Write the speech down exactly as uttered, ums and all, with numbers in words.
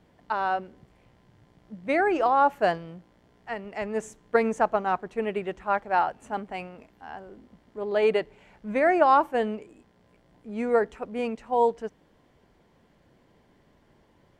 Um, very often, and, and this brings up an opportunity to talk about something uh, related, very often you are to being told to